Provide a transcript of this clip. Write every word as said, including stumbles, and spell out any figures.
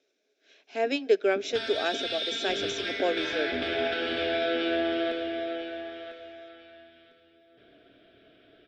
having the gumption to ask about the size of Singapore Reserve.